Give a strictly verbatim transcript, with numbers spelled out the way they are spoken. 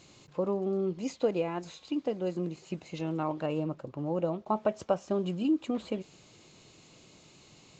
Foram vistoriados trinta e dois municípios regional Gaiema Campo Mourão, com a participação de vinte e um serviços